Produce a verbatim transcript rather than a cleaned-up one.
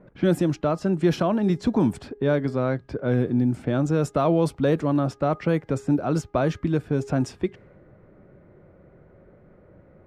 Schön, dass Sie am Start sind. Wir schauen in die Zukunft, eher gesagt äh, in den Fernseher. Star Wars, Blade Runner, Star Trek, das sind alles Beispiele für Science Fiction.